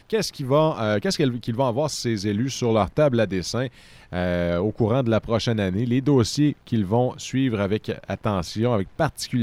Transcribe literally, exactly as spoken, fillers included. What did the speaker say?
qu'est-ce qu'ils vont, euh, qu'est-ce qu'ils vont avoir, ces élus, sur leur table à dessin euh, au courant de la prochaine année, les dossiers qu'ils vont suivre avec attention, avec particulièrement